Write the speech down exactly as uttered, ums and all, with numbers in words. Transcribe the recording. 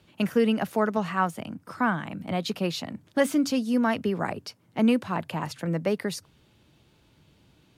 including affordable housing, crime, and education. Listen to You Might Be Right, a new podcast from the Baker School.